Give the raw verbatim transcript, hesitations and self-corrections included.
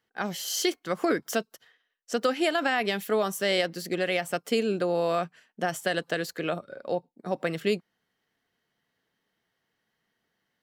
Ja, oh, shit vad sjukt. Så att, så att då hela vägen från sig att du skulle resa till då det här stället där du skulle hoppa in i flyg.